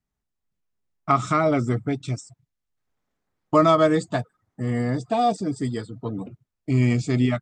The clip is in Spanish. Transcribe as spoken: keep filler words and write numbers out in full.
Ajá, las de fechas. Bueno, a ver, esta. Eh, está sencilla, supongo. Eh, sería